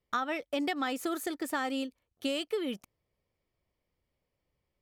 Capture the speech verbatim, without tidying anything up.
അവൾ എൻറെ മൈസൂർ സിൽക്ക് സാരിയിൽ കേക്ക് വീഴ്ത്തി.